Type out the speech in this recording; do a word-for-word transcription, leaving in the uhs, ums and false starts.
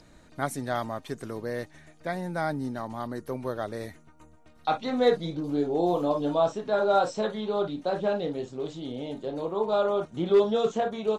နားဆင်ကြရမှာဖြစ်တယ်လို့ပဲတိုင်းရင်းသားညီနောင်မဟာမိတ်သုံးဘက်ကလည်းအပြစ်မဲ့ပြည်သူတွေကိုနော်မြန်မာစစ်တပ်ကဆက်ပြီးတော့ဒီတပ်ဖြတ်နေမယ်ဆိုလို့ရှိရင်ကျွန်တော်တို့ကတော့ဒီလိုမျိုးဆက်ပြီးတော့